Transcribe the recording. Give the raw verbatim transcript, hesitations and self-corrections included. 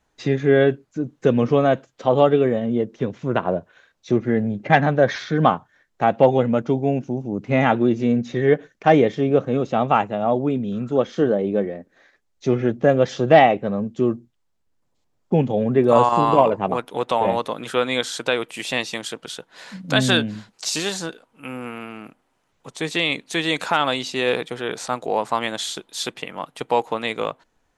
其实怎怎么说呢？曹操这个人也挺复杂的，就是你看他的诗嘛，他包括什么“周公吐哺，天下归心”，其实他也是一个很有想法，想要为民做事的一个人，就是那个时代可能就共同这个塑造了啊，他吧。我我懂了，我对，懂。你说的那个时代有局限性，是不是？但是嗯其实是，嗯，我最近最近看了一些就是三国方面的视视频嘛，就包括那个。